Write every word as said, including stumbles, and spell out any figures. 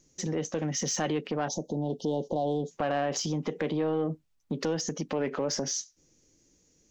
esto necesario que vas a tener que traer para el siguiente periodo y todo este tipo de cosas.